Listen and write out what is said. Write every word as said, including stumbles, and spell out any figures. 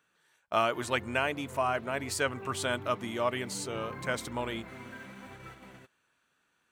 Uh, it was like ninety-five, ninety-seven percent of the audience uh, testimony